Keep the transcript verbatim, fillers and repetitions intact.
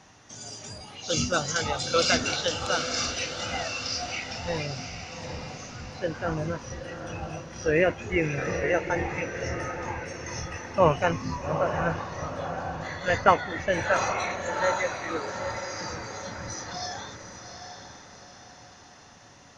肾脏那两颗代表肾脏，嗯，肾脏的那水要净啊，水要干净。哦，看，看，来照顾肾脏，那边只有。